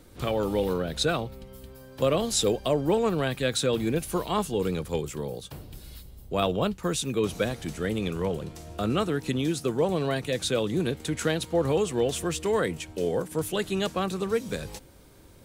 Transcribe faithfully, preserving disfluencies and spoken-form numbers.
Power Roller X L, but also a Roll and Rack X L unit for offloading of hose rolls. While one person goes back to draining and rolling, another can use the Roll and Rack X L unit to transport hose rolls for storage or for flaking up onto the rig bed.